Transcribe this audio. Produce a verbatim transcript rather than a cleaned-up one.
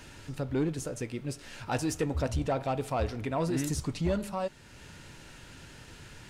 verblödet ist als Ergebnis. Also ist Demokratie da gerade falsch. Und genauso mhm. ist Diskutieren falsch.